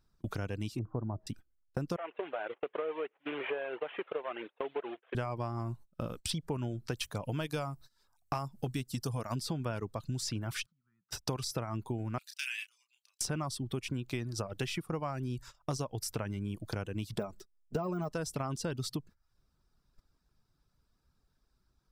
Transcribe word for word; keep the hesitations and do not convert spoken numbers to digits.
ukradených informací. Tento ransomware se projevuje tím, že zašifrovaným souborům přidává e, příponu .omega a oběti toho ransomwareu pak musí navštívit Tor stránku, na které je dohodnuta cena s útočníky za dešifrování a za odstranění ukradených dat. Dále na té stránce je dostupný